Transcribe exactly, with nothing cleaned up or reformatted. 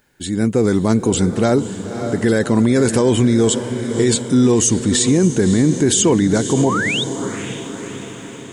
Presidenta del Banco Central, de que la economía de Estados Unidos es lo suficientemente sólida como